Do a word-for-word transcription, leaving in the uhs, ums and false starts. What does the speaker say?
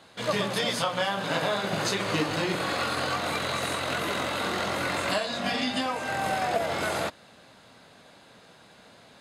G T sa man, c'est G T. El Meridian.